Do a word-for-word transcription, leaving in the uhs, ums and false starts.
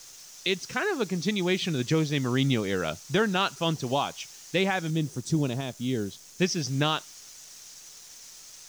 it's kind of a continuation of the Jose Mourinho era. They're not fun to watch. They haven't been for two and a half years. This is not